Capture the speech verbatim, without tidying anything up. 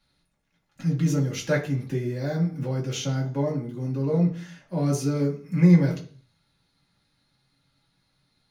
egy bizonyos tekintélye Vajdaságban, úgy gondolom, az német